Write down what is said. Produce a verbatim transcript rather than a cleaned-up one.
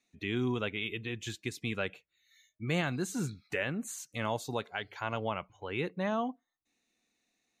do. Like it, it just gets me like, man, this is dense, and also like I kind of want to play it now.